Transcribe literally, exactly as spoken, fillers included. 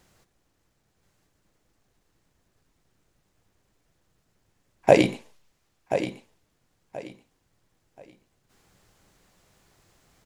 حقيقي. حقيقي. حقيقي. حقيقي.